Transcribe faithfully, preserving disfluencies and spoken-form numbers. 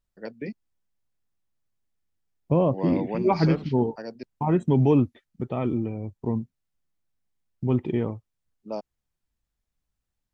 الحاجات دي اه، في في وويندوز واحد سيرفر اسمه الحاجات دي. واحد اسمه بولت بتاع الفرونت. بولت اي ار. لا